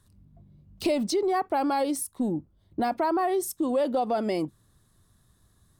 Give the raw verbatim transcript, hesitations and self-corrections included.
Cave Junior Primary School na primary school wey government